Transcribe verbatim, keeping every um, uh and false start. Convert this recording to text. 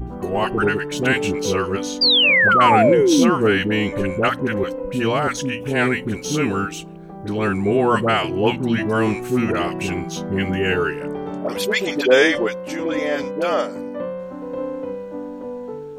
Cooperative Extension Service about a new survey being conducted with Pulaski County consumers to learn more about locally grown food options in the area. I'm speaking today with Julianne Dunn.